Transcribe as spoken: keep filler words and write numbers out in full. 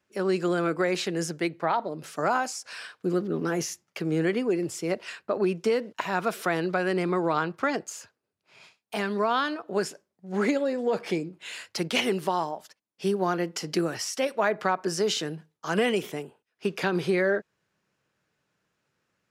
Illegal immigration is a big problem for us. We lived in a nice community. We didn't see it. But we did have a friend by the name of Ron Prince. And Ron was really looking to get involved. He wanted to do a statewide proposition on anything. He'd come here.